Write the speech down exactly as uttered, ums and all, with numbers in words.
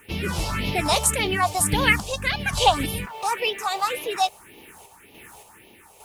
The next time you're at the store, pick up the case. Every time I see that